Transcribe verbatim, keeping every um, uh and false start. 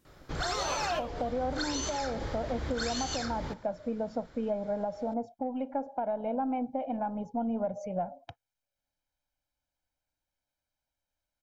Posteriormente a esto, estudia matemáticas, filosofía y relaciones públicas paralelamente en la misma universidad.